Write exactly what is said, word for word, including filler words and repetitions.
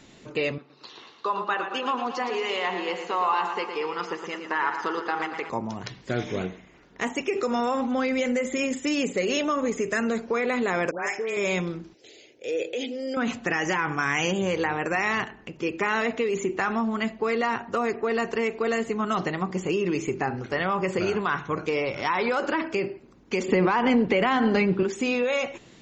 Porque compartimos muchas ideas y eso hace que uno se sienta absolutamente cómoda. Tal cual. Así que como vos muy bien decís, sí, seguimos visitando escuelas, la verdad que eh, es nuestra llama, es la verdad que cada vez que visitamos una escuela, dos escuelas, tres escuelas, decimos no, tenemos que seguir visitando, tenemos que seguir claro. más, porque hay otras que, que se van enterando inclusive